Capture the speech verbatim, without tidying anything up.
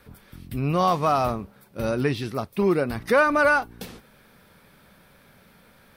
nova uh, legislatura na Câmara.